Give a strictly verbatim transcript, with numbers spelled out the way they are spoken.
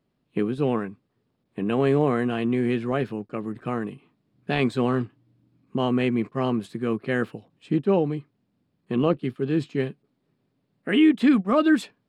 It was Orrin, and knowing Orrin, I knew his rifle covered Carney. Thanks, Orrin. Mom made me promise to go careful. She told me. And lucky for this jet. Are you two brothers?